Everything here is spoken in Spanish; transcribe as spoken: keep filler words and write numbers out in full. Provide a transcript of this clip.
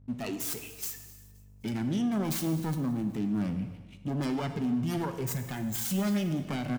noventa y seis. Era mil novecientos noventa y nueve. Yo me había aprendido esa canción en guitarra